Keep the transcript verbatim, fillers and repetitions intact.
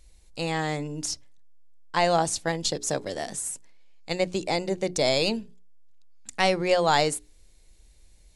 And I lost friendships over this. And at the end of the day, I realized